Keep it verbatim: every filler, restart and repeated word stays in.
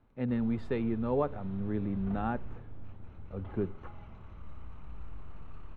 and then we say, you know what, I'm really not a good person.